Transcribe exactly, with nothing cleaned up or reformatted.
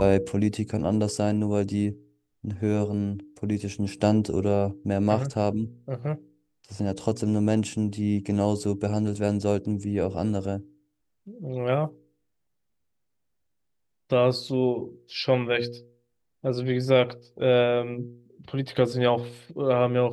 bei Politikern anders sein, nur weil die einen höheren politischen Stand oder mehr Macht Mhm. haben. Mhm. Das sind ja trotzdem nur Menschen, die genauso behandelt werden sollten wie auch andere. Ja, da hast du schon recht. Also wie gesagt, ähm, Politiker sind ja auch, haben ja auch